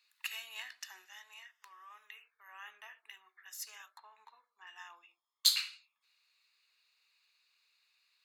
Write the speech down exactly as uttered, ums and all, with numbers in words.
Kenya, Tanzania, Burundi, Rwanda, Demokrasia ya Kongo, Malawi.